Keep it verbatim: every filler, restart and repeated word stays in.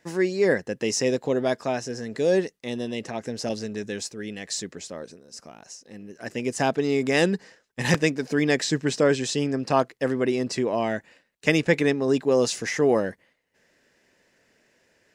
every year that they say the quarterback class isn't good, and then they talk themselves into there's three next superstars in this class. And I think it's happening again. And I think the three next superstars you're seeing them talk everybody into are Kenny Pickett and Malik Willis for sure.